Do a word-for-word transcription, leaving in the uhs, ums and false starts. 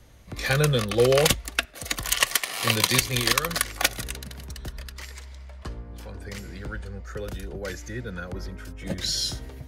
canon and lore in the Disney era. It's one thing that the original trilogy always did, and that was introduce